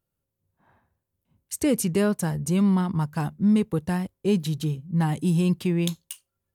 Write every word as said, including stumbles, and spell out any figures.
Steeti Delta dị mma maka mmepụta ejije na ihe nkiri.